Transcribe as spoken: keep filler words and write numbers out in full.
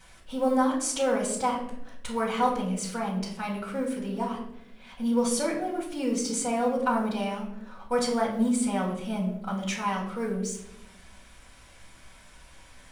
He will not stir a step toward helping his friend to find a crew for the yacht, and he will certainly refuse to sail with Armadale or to let me sail with him on the trial cruise.